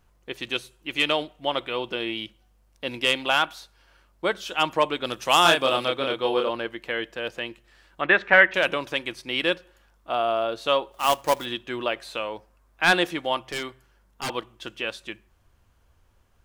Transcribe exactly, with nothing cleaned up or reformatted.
If you just if you don't want to go the in-game labs, which I'm probably gonna try, but I'm not gonna go it on every character. I think on this character, I don't think it's needed. Uh, so I'll probably do like so. And if you want to, I would suggest you